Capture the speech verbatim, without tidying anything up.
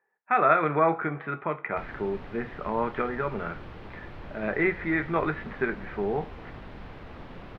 Hello and welcome to the podcast called This Are Jolly Domino. Uh, if you've not listened to it before,